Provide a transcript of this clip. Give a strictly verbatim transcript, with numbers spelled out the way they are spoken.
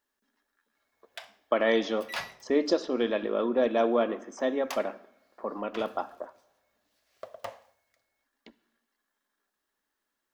Para ello, se echa sobre la levadura el agua necesaria para formar la pasta.